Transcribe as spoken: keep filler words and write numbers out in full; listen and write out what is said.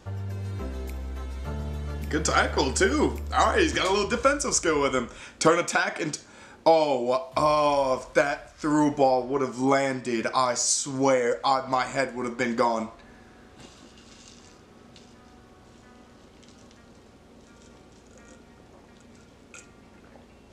Good tackle, too. All right, he's got a little defensive skill with him. Turn attack and... Oh, oh, if that through ball would have landed, I swear, I, my head would have been gone.